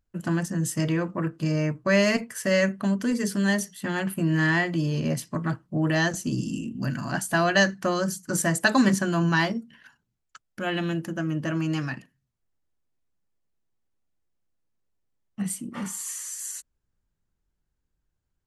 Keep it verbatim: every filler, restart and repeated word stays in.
lo tomes en serio porque puede ser, como tú dices, una decepción al final y es por las puras y bueno, hasta ahora todo, es- o sea, está comenzando mal, probablemente también termine mal. Así es.